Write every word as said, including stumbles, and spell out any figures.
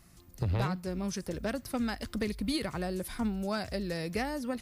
بعد موجة البرد، فما إقبال كبير على الفحم والغاز.